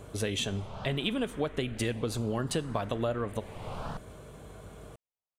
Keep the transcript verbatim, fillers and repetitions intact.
And even if what they did was warranted by the letter of the